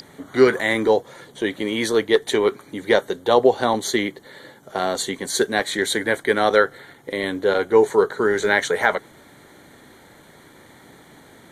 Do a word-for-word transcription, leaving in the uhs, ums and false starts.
good angle so you can easily get to it. You've got the double helm seat, uh, so you can sit next to your significant other and uh, go for a cruise and actually have a